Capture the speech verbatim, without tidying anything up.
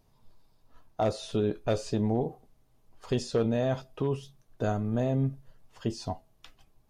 À ce, à ces mots, frissonnèrent tous d'un même frisson.